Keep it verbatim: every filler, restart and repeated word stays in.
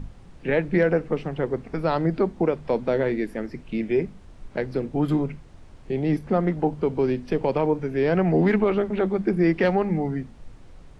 Red বিয়ার্ডের প্রশংসা করতেছে, আমি তো পুরো তবদা গায়ে গেছি। আমি কি রে, একজন হুজুর, ইনি ইসলামিক বক্তব্য দিচ্ছে, কথা বলতেছে, এখানে মুভির প্রশংসা করতেছে, এই কেমন মুভি?